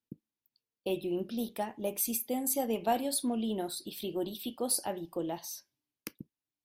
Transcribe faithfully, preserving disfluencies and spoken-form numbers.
Ello implica la existencia de varios molinos y frigoríficos avícolas.